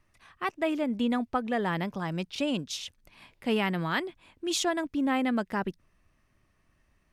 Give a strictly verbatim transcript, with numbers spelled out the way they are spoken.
at dahilan din ng paglala ng climate change. Kaya naman, misyon ng Pinay na magkapit